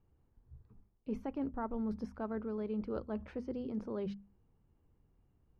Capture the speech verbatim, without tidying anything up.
A second problem was discovered relating to electricity insulation.